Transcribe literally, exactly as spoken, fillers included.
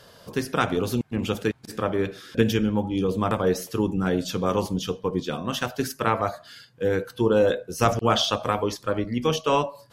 w tej sprawie. Rozumiem, że w tej sprawie będziemy mogli rozmawiać, jest trudna i trzeba rozmyć odpowiedzialność, a w tych sprawach, które zawłaszcza Prawo i Sprawiedliwość, to